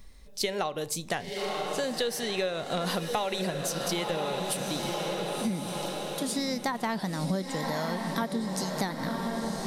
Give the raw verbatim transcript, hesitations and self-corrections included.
煎老的鸡蛋，这就是一个呃很暴力、很直接的举例。嗯，就是大家可能会觉得啊，就是鸡蛋啊。